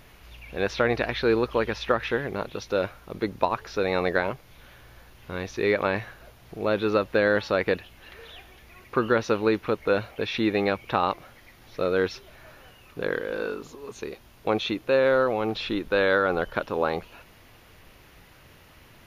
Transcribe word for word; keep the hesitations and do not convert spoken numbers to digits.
And it's starting to actually look like a structure, not just a, a big box sitting on the ground. And I see I got my ledges up there so I could progressively put the, the sheathing up top. So there's, there is, let's see, one sheet there, one sheet there, and they're cut to length.